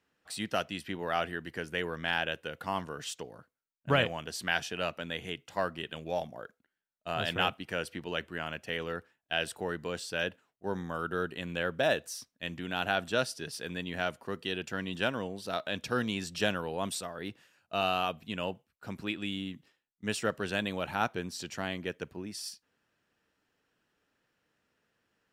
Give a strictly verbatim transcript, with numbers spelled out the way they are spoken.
You thought these people were out here because they were mad at the Converse store. And right. They wanted to smash it up, and they hate Target and Walmart. Uh, and right. Not because people like Breonna Taylor, as Cori Bush said, were murdered in their beds and do not have justice. And then you have crooked attorney generals, uh, attorneys general, I'm sorry, uh, you know, completely misrepresenting what happens to try and get the police